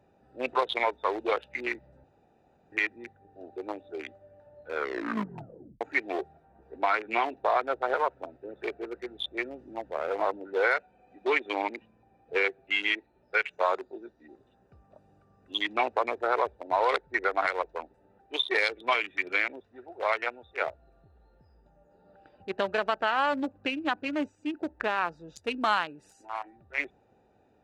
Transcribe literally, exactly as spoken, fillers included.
Um profissional de saúde, eu acho que rede pública, eu não sei, é, confirmou, mas não está nessa relação. Tenho certeza que eles têm, não está. É uma mulher e dois homens é, que testaram positivos. E não está nessa relação. Na hora que estiver na relação do CIES, nós iremos divulgar e anunciar. Então, Gravatá não tem apenas cinco casos, tem mais. Não, não tem